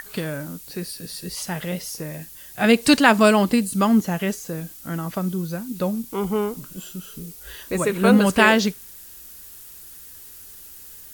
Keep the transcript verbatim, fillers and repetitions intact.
que c'est, c'est, ça reste... Euh, avec toute la volonté du monde, ça reste euh, un enfant de douze ans. Donc, mm-hmm. c'est, c'est, Mais ouais, c'est le montage... Que...